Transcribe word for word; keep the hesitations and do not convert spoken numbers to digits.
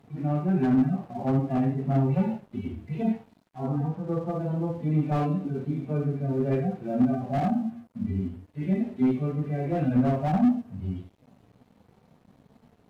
कितना लैम्डा और टाइम कितना होगा टी, ठीक है। अब हम दोस्तों अगर हम लोग टी निकालें तो टी इक्वल टू क्या हो जाएगा लैम्डा अपॉन डी, ठीक है। टी इक्वल टू क्या आएगा लैम्डा अपॉन डी।